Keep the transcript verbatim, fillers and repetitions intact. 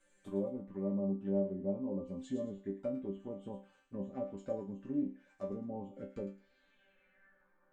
el programa nuclear de Irán o las sanciones que tanto esfuerzo nos ha costado construir. Habremos eh,